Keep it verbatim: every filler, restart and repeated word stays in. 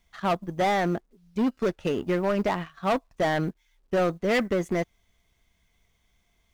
help them duplicate. You're going to help them build their business